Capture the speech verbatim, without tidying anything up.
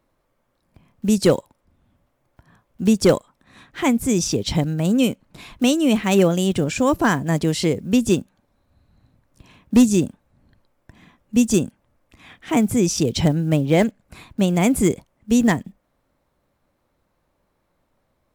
美女美女汉字写成美女，美女还有另一种说法，那就是美人美人美人汉字写成美人，美男子美男